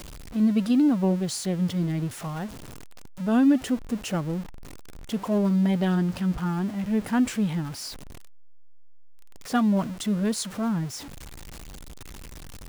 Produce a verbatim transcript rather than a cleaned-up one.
In the beginning of August seventeen eighty-five, Boehmer took the trouble to call on Madame Campan at her country house, somewhat to her surprise.